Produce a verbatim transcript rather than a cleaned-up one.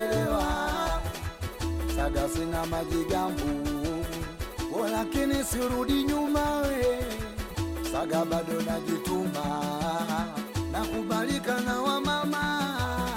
Saga sina majigambu, lakini sirudi nyuma we. Saga bado najituma, nakubalika na wamama.